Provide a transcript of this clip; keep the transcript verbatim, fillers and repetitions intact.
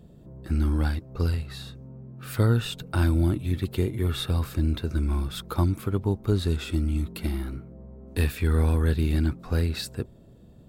in the right place. First, I want you to get yourself into the most comfortable position you can. If you're already in a place that